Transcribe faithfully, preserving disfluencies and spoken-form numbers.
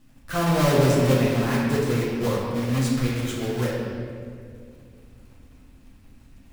Cromwell was living and actively at work when newspapers were written.